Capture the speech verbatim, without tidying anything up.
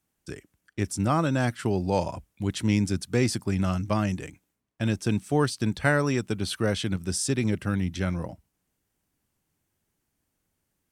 It's not an actual law, which means it's basically non-binding, and it's enforced entirely at the discretion of the sitting Attorney General.